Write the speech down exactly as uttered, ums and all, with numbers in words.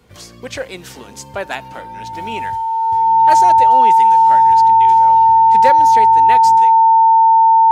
which are influenced by that partner's demeanor. That's not the only thing that partners can do, though. To demonstrate the next thing,